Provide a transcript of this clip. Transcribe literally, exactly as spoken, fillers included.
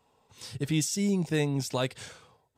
If he's seeing things like,